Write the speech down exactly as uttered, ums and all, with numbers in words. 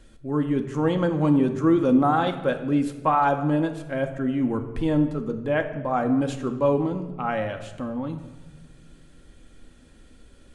Were you dreaming when you drew the knife at least five minutes after you were pinned to the deck by Mister Bowman? I asked sternly.